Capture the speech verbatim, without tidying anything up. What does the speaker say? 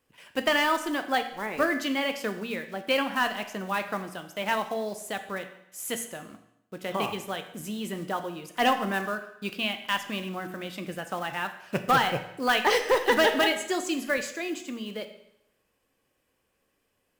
But then I also know, like, right. bird genetics are weird. Like, they don't have X and Y chromosomes. They have a whole separate system, which I huh. think is like Z's and W's. I don't remember. You can't ask me any more information because that's all I have. But like, but but it still seems very strange to me that